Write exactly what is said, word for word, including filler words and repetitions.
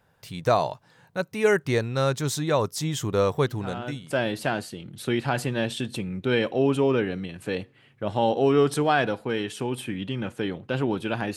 提到。那第二点呢，就是要有基础的绘图能力。在下行，所以它现在是仅对欧洲的人免费，然后欧洲之外的会收取一定的费用，但是我觉得还